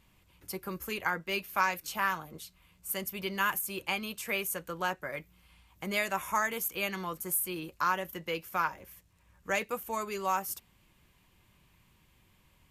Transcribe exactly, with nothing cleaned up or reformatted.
to complete our Big Five challenge, since we did not see any trace of the leopard, and they're the hardest animal to see out of the Big Five. Right before we lost